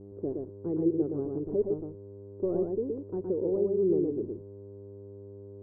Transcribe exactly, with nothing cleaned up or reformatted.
I need not write on paper, for I think I shall always remember them.